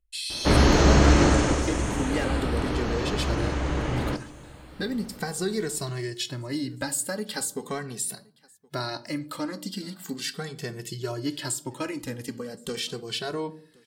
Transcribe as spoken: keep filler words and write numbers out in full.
کلی الان دوباره جلویش اشاره میکنم. ببینید فضای رسانه‌های اجتماعی بستر کسب و کار نیستن و امکاناتی که یک فروشگاه اینترنتی یا یک کسب و کار اینترنتی باید داشته باشه رو